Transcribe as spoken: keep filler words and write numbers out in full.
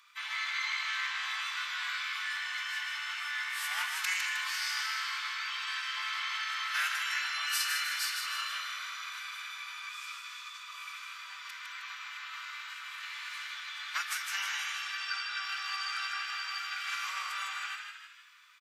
But today